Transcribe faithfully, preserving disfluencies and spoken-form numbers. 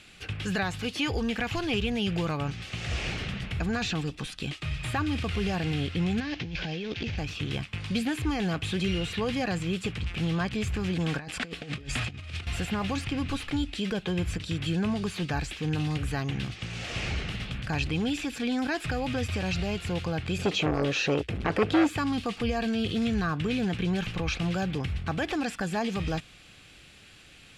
Здравствуйте, у микрофона Ирина Егорова. В нашем выпуске самые популярные имена Михаил и София. Бизнесмены обсудили условия развития предпринимательства в Ленинградской области. Сосноборские выпускники готовятся к единому государственному экзамену. Каждый месяц в Ленинградской области рождается около тысячи малышей. А какие самые популярные имена были, например, в прошлом году? Об этом рассказали в областном